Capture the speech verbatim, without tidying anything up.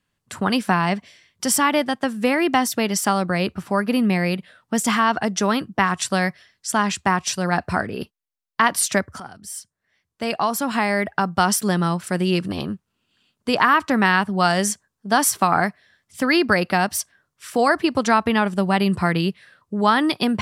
twenty-five, decided that the very best way to celebrate before getting married was to have a joint bachelor slash bachelorette party at strip clubs. They also hired a bus limo for the evening. The aftermath was, thus far, three breakups, four people dropping out of the wedding party, one